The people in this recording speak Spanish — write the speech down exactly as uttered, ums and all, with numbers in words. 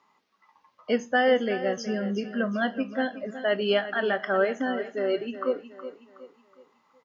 Esta delegación diplomática estaría a la cabeza de Federico